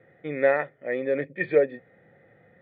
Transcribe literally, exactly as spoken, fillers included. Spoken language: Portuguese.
Iná ainda no episódio